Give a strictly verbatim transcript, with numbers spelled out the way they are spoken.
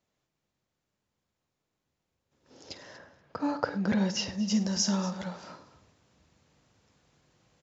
как играть в динозавров